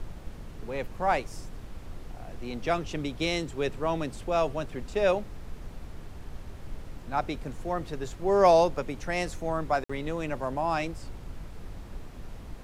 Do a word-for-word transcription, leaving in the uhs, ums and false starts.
the way of Christ. Uh, the injunction begins with Romans twelve, one through two. Not be conformed to this world, but be transformed by the renewing of our minds.